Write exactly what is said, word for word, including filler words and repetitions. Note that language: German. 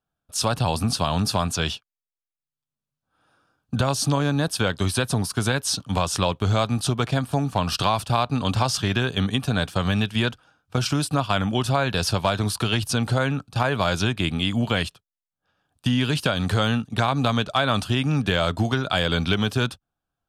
zweitausendzweiundzwanzig. Das neue Netzwerkdurchsetzungsgesetz, was laut Behörden zur Bekämpfung von Straftaten und Hassrede im Internet verwendet wird, verstößt nach einem Urteil des Verwaltungsgerichts in Köln teilweise gegen E U-Recht. Die Richter in Köln gaben damit Eilanträgen der Google Ireland Limited